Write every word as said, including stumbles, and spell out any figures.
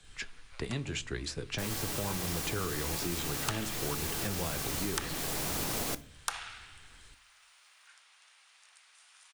to industries that change the form of materials easily transported and widely used.